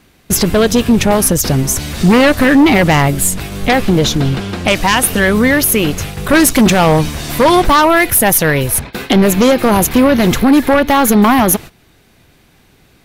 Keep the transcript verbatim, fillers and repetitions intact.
stability control systems, rear curtain airbags, air conditioning, a pass-through rear seat, cruise control, full power accessories, and this vehicle has fewer than twenty-four thousand miles.